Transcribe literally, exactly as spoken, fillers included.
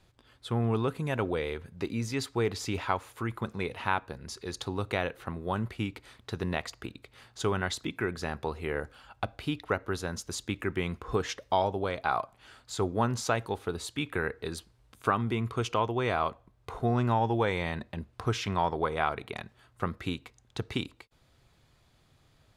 So when we're looking at a wave, the easiest way to see how frequently it happens is to look at it from one peak to the next peak. So in our speaker example here, a peak represents the speaker being pushed all the way out. So one cycle for the speaker is from being pushed all the way out, pulling all the way in, and pushing all the way out again, from peak to peak.